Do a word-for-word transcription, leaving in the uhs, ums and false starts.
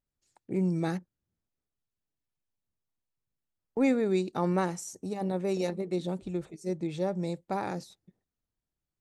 une masse. Oui, oui, oui, en masse. Il y en avait, il y avait des gens qui le faisaient déjà, mais pas à ce